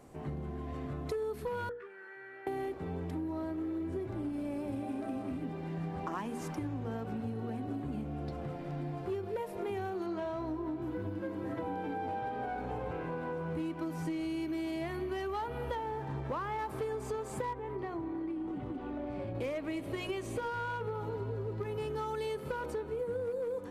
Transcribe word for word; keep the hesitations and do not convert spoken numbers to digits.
to forget once again. I still love you and yet you've left me all alone. People see me and they wonder why I feel so sad and lonely. Everything is sorrow, bringing only thoughts of you.